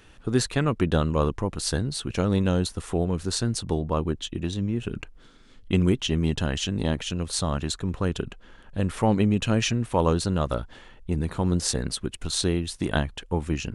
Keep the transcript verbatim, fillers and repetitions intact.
For this cannot be done by the proper sense, which only knows the form of the sensible by which it is immuted, in which immutation the action of sight is completed, and from immutation follows another, in the common sense which perceives the act of vision.